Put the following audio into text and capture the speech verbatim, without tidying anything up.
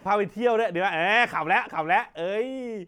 พาไปเที่ยวด้วยเดี๋ยวแอบขับแล้วขับแล้วเอ้ย